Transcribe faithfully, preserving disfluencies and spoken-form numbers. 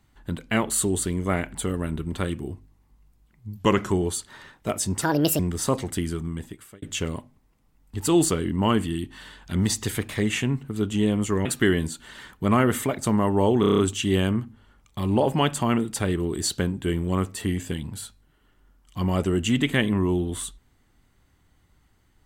and outsourcing that to a random table. But of course, that's entirely missing the subtleties of the Mythic Fate chart. It's also, in my view, a mystification of the G M's role. Experience. When I reflect on my role as G M, a lot of my time at the table is spent doing one of two things. I'm either adjudicating rules